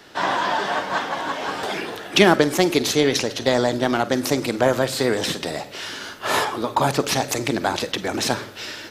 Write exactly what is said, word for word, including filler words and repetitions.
Do you know, I've been thinking seriously today, Lane Demon, I've been thinking very, very seriously today. I got quite upset thinking about it, to be honest. I,